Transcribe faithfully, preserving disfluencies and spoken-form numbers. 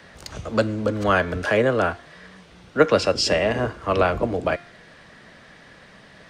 Bên bên ngoài mình thấy đó là rất là sạch sẽ ha. Họ làm có một bài